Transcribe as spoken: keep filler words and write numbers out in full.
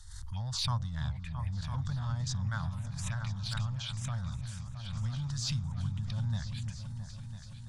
All saw the act, and with open eyes and mouth sat in astonished silence, waiting to see what would be done next.